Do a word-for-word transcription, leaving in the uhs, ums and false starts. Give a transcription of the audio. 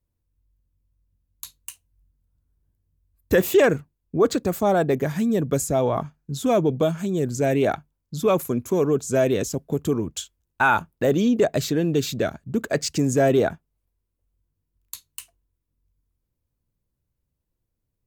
Tafiyar, wacce ta fara daga hanyar Basawa zuwa babban hanyar Zaria zuwa Funtuwa Road Zaria Sokoto Road a ɗari da ashirin da shida duk a cikin Zaria.